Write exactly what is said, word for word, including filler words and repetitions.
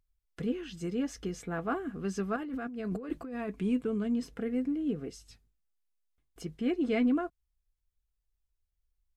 Прежде резкие слова вызывали во мне горькую обиду на несправедливость. Теперь я не могу